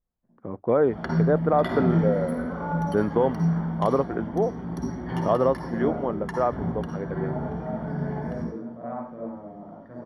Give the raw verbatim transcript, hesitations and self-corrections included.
طب كويس، انت كده بتلعب في ال- بنظام عضلة في الأسبوع، عضلة قصدي في اليوم، ولا بتلعب بنظام حاجة تانية؟